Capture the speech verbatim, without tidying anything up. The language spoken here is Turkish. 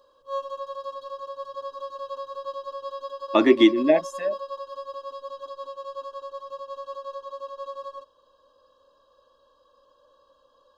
Aga gelirlerse